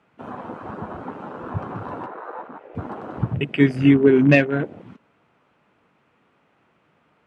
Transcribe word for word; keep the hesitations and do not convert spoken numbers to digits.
Because you will never